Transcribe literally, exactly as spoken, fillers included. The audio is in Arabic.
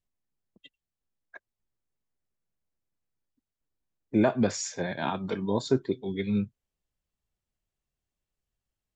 لا بس عبد الباسط وجن.